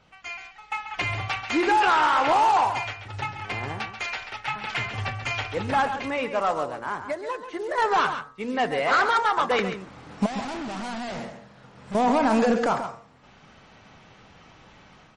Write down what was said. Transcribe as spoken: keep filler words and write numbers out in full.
எல்லாத்துக்குமே இதராவா தானா? எல்லாம் சின்னதா சின்னது. மோகன் வஹா ஹை. மோகன் அங்க இருக்கா.